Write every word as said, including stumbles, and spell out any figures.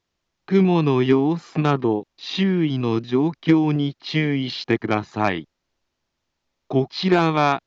雲の様子など周囲の状況に注意してください。こちらは